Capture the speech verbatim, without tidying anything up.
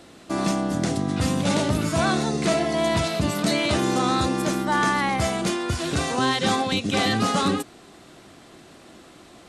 Why don't we get